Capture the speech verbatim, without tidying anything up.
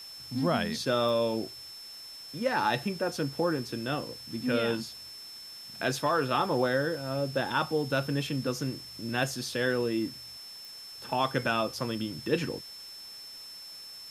Right. So, yeah, I think that's important to note because yeah. as far as I'm aware, uh, the Apple definition doesn't necessarily talk about something being digital.